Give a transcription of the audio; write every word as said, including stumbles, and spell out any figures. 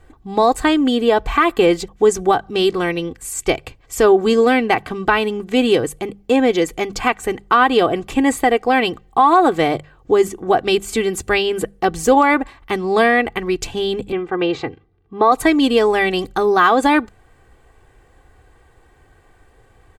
Multimedia package was what made learning stick. So we learned that combining videos and images and text and audio and kinesthetic learning, all of it was what made students' brains absorb and learn and retain information. Multimedia learning allows our